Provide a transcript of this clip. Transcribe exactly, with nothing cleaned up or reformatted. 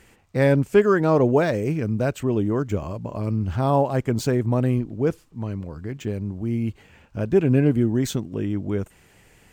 and figuring out a way, and that's really your job, on how I can save money with my mortgage. And we uh, did an interview recently with